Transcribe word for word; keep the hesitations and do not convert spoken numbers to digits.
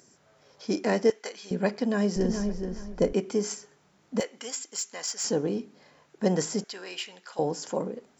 He added that he recognizes that it is that this is necessary when the situation calls for it.